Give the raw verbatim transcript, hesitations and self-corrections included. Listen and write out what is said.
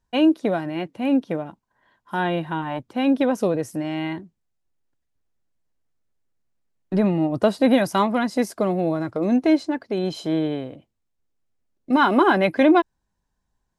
天気はね、天気は。はいはい。天気はそうですね。でももう私的にはサンフランシスコの方がなんか運転しなくていいし、まあまあね、車